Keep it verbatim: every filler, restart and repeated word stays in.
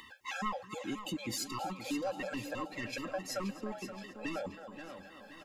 Can you stop? You let me focus. You had something? No.